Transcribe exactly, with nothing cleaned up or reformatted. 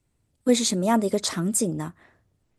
会是什么样的一个场景呢？